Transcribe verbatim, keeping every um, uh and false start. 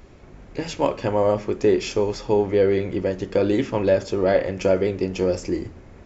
dashboard camera footage shows Ho veering erratically from left to right and driving dangerously